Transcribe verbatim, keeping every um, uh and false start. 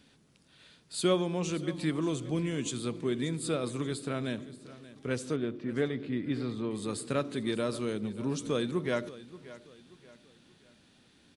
Sve ovo može biti vrlo zbunjujuće za pojedinca, a s druge strane predstavljati veliki izazov za strategije razvoja jednog društva i druge aktivnosti.